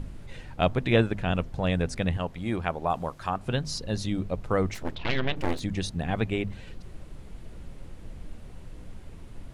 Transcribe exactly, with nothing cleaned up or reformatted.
Uh, put together the kind of plan that's going to help you have a lot more confidence as you approach retirement or as you just navigate